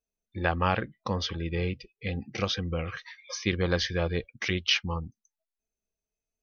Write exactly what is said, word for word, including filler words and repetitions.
Lamar Consolidated en Rosenberg sirve a la ciudad de Richmond.